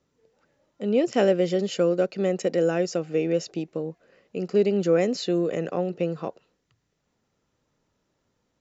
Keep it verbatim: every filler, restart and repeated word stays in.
A New television Show documented The Lives of various People including Joanne Soo and Ong Peng Hock